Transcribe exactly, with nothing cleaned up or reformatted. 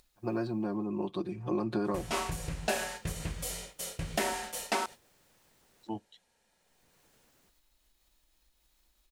احنا لازم نعمل النقطة دي، ولا انت ايه رأيك؟ مظبوط.